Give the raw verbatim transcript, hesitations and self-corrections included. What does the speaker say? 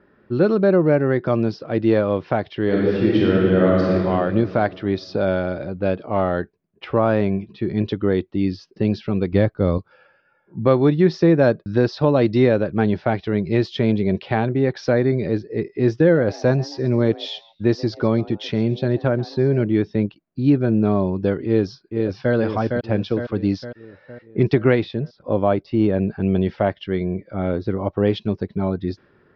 little bit of rhetoric on this idea of factory of the future. There obviously are new factories uh, that are trying to integrate these things from the get-go. But would you say that this whole idea that manufacturing is changing and can be exciting, is is there a sense in which this is going to change anytime soon? Or do you think even though there is, is fairly high potential for these integrations of I T and, and manufacturing uh, sort of operational technologies,